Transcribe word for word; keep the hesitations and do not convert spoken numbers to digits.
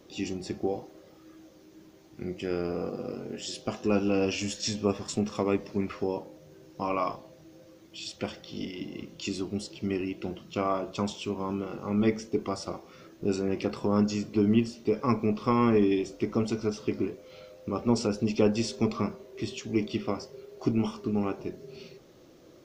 si je ne sais quoi. Donc euh, j'espère que la, la justice va faire son travail pour une fois. Voilà. J'espère qu'ils qu'ils auront ce qu'ils méritent. En tout cas, quinze sur un, un mec, c'était pas ça. Dans les années quatre-vingt-dix deux mille, c'était un contre un et c'était comme ça que ça se réglait. Maintenant, ça se nique à dix contre un. Qu'est-ce que tu voulais qu'il fasse? Coup de marteau dans la tête.